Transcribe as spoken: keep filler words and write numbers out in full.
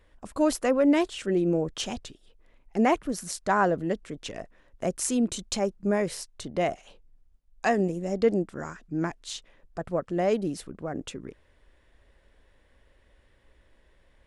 Of course, they were naturally more chatty, and that was the style of literature that seemed to take most today. Only they didn't write much but what ladies would want to read.